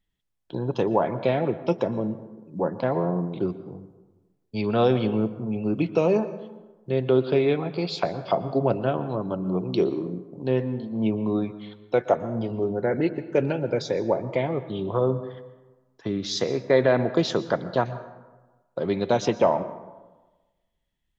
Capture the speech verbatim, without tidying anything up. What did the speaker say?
Nên có thể quảng cáo được tất cả mình, quảng cáo đó được nhiều nơi, nhiều người, nhiều người biết tới á. Nên đôi khi á, mấy cái sản phẩm của mình đó mà mình vẫn giữ, nên nhiều người ta cạnh nhiều người người ta biết cái kênh đó, người ta sẽ quảng cáo được nhiều hơn, thì sẽ gây ra một cái sự cạnh tranh, tại vì người ta sẽ chọn